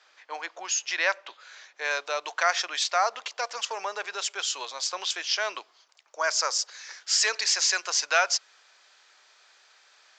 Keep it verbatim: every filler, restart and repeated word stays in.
É um recurso direto é, da, do Caixa do Estado que está transformando a vida das pessoas. Nós estamos fechando com essas cento e sessenta cidades